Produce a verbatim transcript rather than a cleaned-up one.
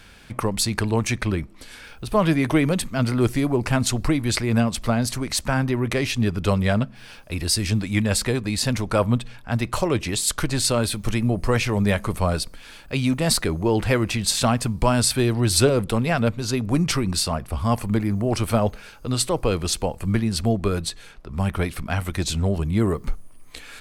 crops ecologically. As part of the agreement, Andalusia will cancel previously announced plans to expand irrigation near the Doñana, a decision that UNESCO, the central government and ecologists criticise for putting more pressure on the aquifers. A UNESCO World Heritage Site and Biosphere Reserve, Doñana is a wintering site for half a million waterfowl and a stopover spot for millions more birds that migrate from Africa to northern Europe.